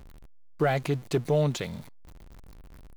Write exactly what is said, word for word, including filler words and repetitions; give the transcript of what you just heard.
Ragged debonding.